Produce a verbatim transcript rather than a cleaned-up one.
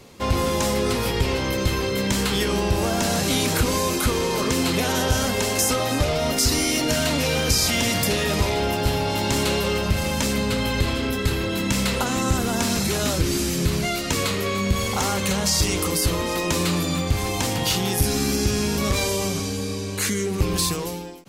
傷こそ傷の勲章